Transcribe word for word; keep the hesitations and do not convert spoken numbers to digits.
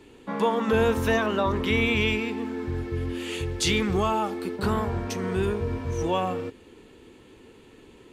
Pour me faire languir, dis-moi que quand tu me vois